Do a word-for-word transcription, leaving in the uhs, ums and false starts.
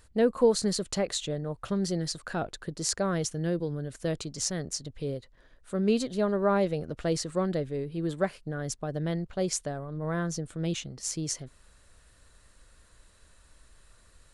No coarseness of texture nor clumsiness of cut could disguise the nobleman of thirty descents, it appeared, for immediately on arriving at the place of rendezvous he was recognized by the men placed there on Morin's information to seize him.